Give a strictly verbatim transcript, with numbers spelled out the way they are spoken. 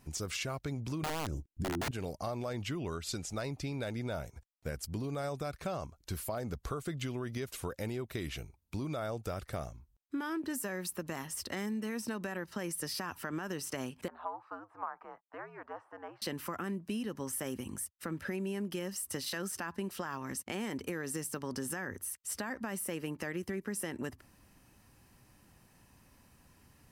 of shopping Blue Nile, the original online jeweler since nineteen ninety-nine. That's Blue Nile dot com to find the perfect jewelry gift for any occasion. Blue Nile dot com. Mom deserves the best, and there's no better place to shop for Mother's Day than Whole Foods Market. They're your destination for unbeatable savings, from premium gifts to show-stopping flowers and irresistible desserts. Start by saving thirty-three percent with